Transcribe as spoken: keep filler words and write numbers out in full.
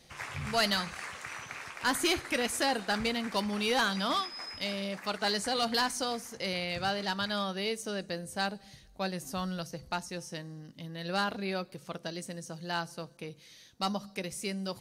Bueno, así es crecer también en comunidad, ¿no? Eh, fortalecer los lazos eh, va de la mano de eso, de pensar cuáles son los espacios en, en el barrio que fortalecen esos lazos, que vamos creciendo